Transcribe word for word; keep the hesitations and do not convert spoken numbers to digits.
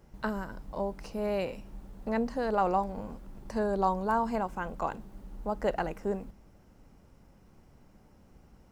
อ่าโอเคงั้นเธอเราลองเธอลองเล่าให้เราฟังก่อนว่าเกิดอะไรขึ้น